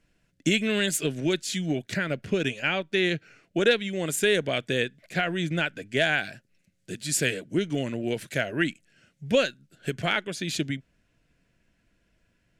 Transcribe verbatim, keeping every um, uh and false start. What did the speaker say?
ignorance of what you were kind of putting out there, whatever you want to say about that, Kyrie's not the guy that you say, we're going to war for Kyrie. But hypocrisy should be